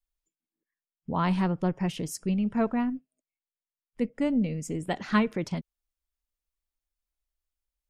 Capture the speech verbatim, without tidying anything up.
Why have a blood pressure screening program? The good news is that hypertension